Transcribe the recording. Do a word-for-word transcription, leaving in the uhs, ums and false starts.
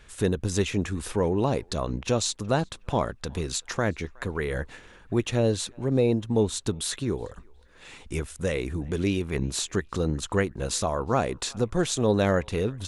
in a position to throw light on just that part of his tragic career which has remained most obscure. If they who believe in Strickland's greatness are right, the personal narratives